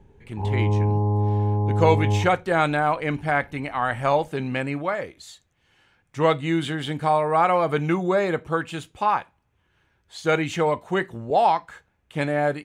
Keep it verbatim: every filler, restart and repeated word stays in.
contagion. The COVID shutdown now impacting our health in many ways. Drug users in Colorado have a new way to purchase pot. Studies show a quick walk can add